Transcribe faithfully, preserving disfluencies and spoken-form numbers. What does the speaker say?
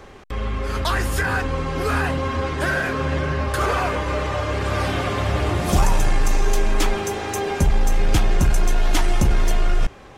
I said let him go!